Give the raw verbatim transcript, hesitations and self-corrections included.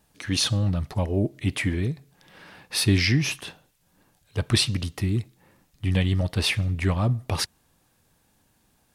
cuisson d'un poireau étuvé, c'est juste la possibilité d'une alimentation durable parce